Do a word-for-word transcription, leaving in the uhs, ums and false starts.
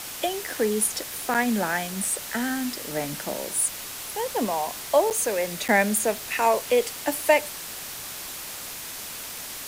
increased fine lines and wrinkles. Furthermore, also in terms of how it affects